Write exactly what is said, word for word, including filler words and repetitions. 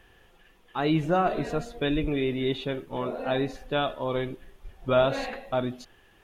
Aiza is a spelling variation on Arista or in Basque Aricha.